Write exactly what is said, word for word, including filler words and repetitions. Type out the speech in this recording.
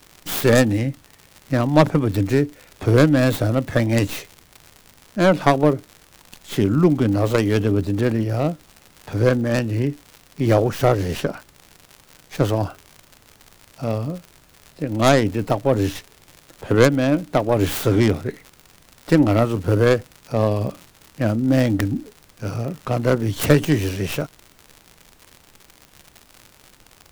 seni ya mapebudinde pöme sana pengeç eğer haber şey lungu nasa yödebudinde ya pöme ni yauşarışa şaso 아 nga이 딱버리스 pöme 딱버리스 쓰기요 땡가라서 pöme 어 야 맹 간다비 캐주시리샤